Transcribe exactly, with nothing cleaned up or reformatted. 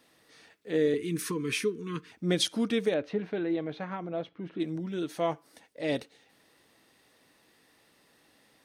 øh, informationer. Men skulle det være tilfældet, jamen så har man også pludselig en mulighed for, at